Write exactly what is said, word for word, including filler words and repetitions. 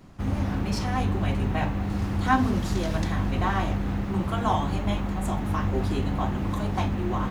ไม่ใช่กูหมายถึงแบบถ้ามึงเคลียร์ปัญหาไม่ได้อะมึงก็รอให้แม่งทั้งสองฝ่ายโอเคกันก่อนแล้วมึงค่อยแต่งดีกว่า